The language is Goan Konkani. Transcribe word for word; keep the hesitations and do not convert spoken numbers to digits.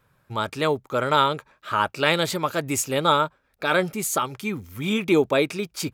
जिमांतल्या उपकरणांक हात लायन अशें म्हाका दिसलेंना कारण तीं सामकीं वीट येवपा इतलीं चिकट आनी